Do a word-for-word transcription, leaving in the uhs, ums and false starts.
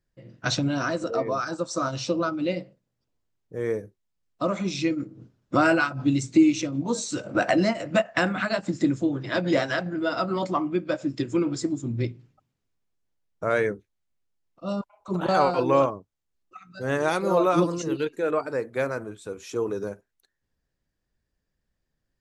عشان انا عايز ابقى ايه؟ عايز افصل عن الشغل، اعمل ايه؟ ايه؟ اروح الجيم والعب بلاي ستيشن. بص بقى، لا بقى اهم حاجه في التليفون قبل، يعني قبل ما قبل ما اطلع من البيت بقى في التليفون وبسيبه في البيت. ايوه. اه ممكن صح بقى لو والله. يا عم والله العظيم، من غير لغه. كده الواحد هيتجنن بسبب الشغل ده.